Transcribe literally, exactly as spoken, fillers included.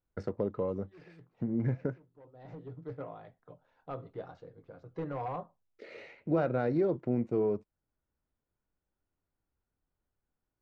so qualcosa. Un po' meglio, però ecco. Ah, mi piace, mi piace. A te no? Guarda, io appunto